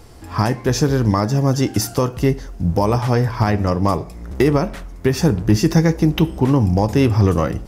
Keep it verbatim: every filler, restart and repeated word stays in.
High প্রেশারের মাঝামাঝি স্তরকে বলা হয় হাই নর্মাল। এবার প্রেশার বেশি থাকা কিন্তু কোনো মতেই ভালো নয়।